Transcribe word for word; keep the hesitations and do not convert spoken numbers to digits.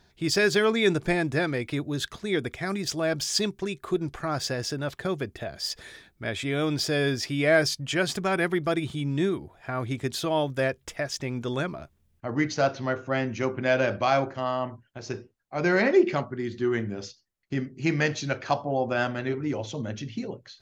He says early in the pandemic, it was clear the county's labs simply couldn't process enough COVID tests. Mascione says he asked just about everybody he knew how he could solve that testing dilemma. I reached out to my friend Joe Panetta at Biocom. I said, are there any companies doing this? He, he mentioned a couple of them, and he also mentioned Helix.